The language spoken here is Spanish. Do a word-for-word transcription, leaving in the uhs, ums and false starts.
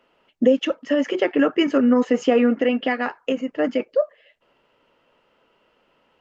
De hecho, ¿sabes qué? Ya que lo pienso, no sé si hay un tren que haga ese trayecto.